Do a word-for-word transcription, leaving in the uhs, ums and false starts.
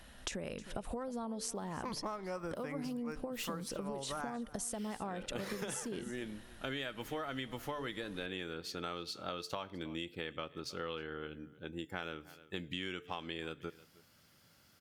trade of horizontal slabs, the overhanging things, portions of, of which that. formed a semi-arch over the sea. I mean, I mean, yeah. Before, I mean, before we get into any of this, and I was, I was talking to Nikkei about this earlier, and, and he kind of imbued upon me that the